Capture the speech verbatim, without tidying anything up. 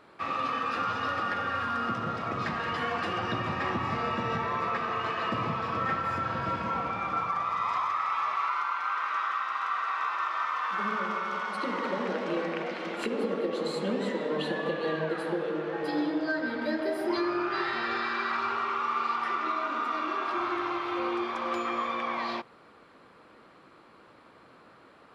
Feels like there's a snowstorm or something in this room. Do you wanna build a snowman?